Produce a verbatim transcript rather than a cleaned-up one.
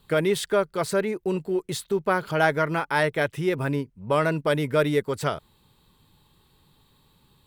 कनिष्क कसरी उनको स्तूपा खडा गर्न आएका थिए भनी वर्णन पनि गरिएको छ।